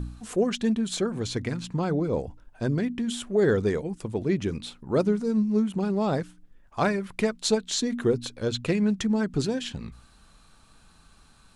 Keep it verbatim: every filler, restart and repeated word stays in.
forced into service against my will, and made to swear the oath of allegiance rather than lose my life, I have kept such secrets as came into my possession.